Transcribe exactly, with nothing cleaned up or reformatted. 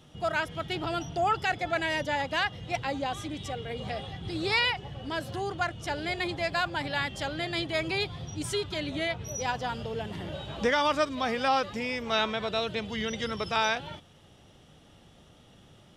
को राष्ट्रपति भवन तोड़ करके बनाया जाएगा, ये अय्याशी भी चल रही है। तो ये मजदूर वर्ग चलने नहीं देगा, महिलाएं चलने नहीं देंगी, इसी के लिए ये आज आंदोलन है। देखा हमारे साथ महिला थी, मैं बता दूं टेम्पू यूनियन की, उन्होंने बताया है